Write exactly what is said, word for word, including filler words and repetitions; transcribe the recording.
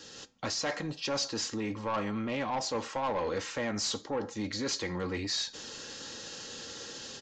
A second Justice League volume may also follow if fans support the existing release.